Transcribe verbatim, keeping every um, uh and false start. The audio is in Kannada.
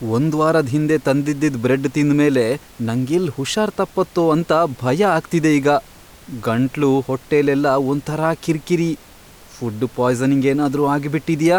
ಒಂದ್ ವಾರದ್ ಹಿಂದೆ ತಂದಿದ್ದಿದ್ ಬ್ರೆಡ್ ತಿಂದ್ಮೇಲೆ ನಂಗೆಲ್ ಹುಷಾರ್ ತಪ್ಪತ್ತೋ ಅಂತ ಭಯ ಆಗ್ತಿದೆ ಈಗ. ಗಂಟ್ಲು, ಹೊಟ್ಟೆಲೆಲ್ಲ ಒಂಥರ ಕಿರ್ಕಿರಿ. ಫುಡ್ ಪಾಯ್ಸನಿಂಗ್ ಏನಾದ್ರೂ ಆಗ್ಬಿಟ್ಟಿದ್ಯಾ?